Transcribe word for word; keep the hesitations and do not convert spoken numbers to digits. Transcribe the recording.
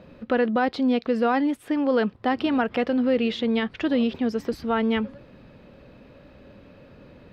Передбачені як візуальні символи, так і маркетингове рішення щодо їхнього застосування.